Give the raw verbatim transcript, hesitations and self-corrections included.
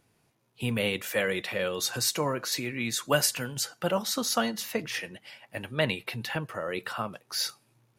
He made fairy tales, historic series, westerns, but also science fiction and many contemporary comics.